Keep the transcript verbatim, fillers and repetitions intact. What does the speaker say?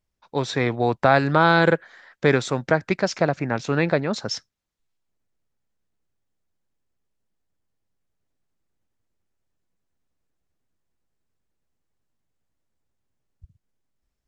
o se bota al mar, pero son prácticas que a la final son engañosas.